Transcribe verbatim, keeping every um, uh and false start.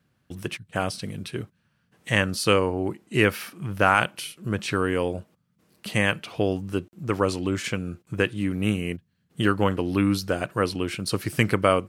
that you're casting into. And so if that material can't hold the, the resolution that you need, you're going to lose that resolution. So if you think about